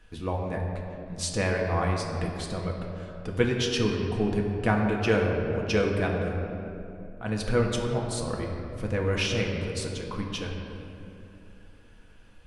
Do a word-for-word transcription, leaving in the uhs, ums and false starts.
his long neck and staring eyes and big stomach, the village children called him Gander Joe or Joe Gander, and his parents were not sorry, for they were ashamed that such a creature